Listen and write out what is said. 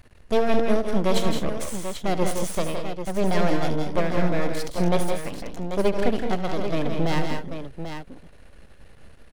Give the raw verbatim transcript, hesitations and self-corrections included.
They were an ill-conditioned race, that is to say, every now and then there emerged a miscreant with a pretty evident vein of madness.